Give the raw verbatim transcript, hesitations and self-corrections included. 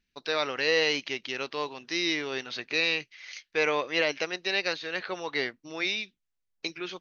no te valoré y que quiero todo contigo y no sé qué. Pero mira, él también tiene canciones como que muy, incluso